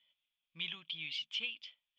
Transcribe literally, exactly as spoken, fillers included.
Melodiøsitet